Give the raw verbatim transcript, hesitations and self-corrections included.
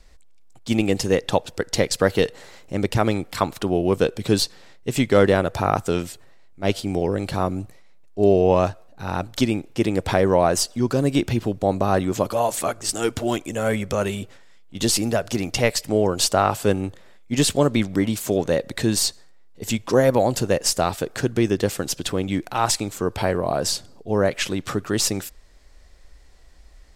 getting into that top tax bracket and becoming comfortable with it. Because if you go down a path of making more income or uh, getting getting a pay rise, you're going to get people bombard you with like, oh fuck, there's no point, you know, you buddy, you just end up getting taxed more and stuff. And you just want to be ready for that, because if you grab onto that stuff, it could be the difference between you asking for a pay rise or actually progressing.